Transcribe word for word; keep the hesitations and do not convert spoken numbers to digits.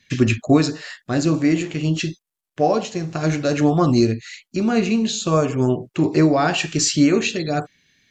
tipo de coisa, mas eu vejo que a gente pode tentar ajudar de uma maneira. Imagine só, João, tu, eu acho que se eu chegar